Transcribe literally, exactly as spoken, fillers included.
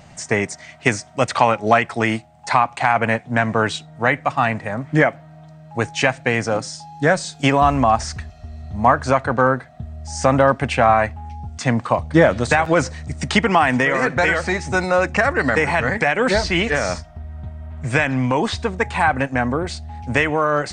States, his, let's call it likely top cabinet members right behind him. Yep. With Jeff Bezos. Yes. Elon Musk, Mark Zuckerberg, Sundar Pichai, Tim Cook. Yeah. That was, keep in mind, they, they are- They had better are, seats than the cabinet members, They had right? better yep. seats yeah. than most of the cabinet members. They were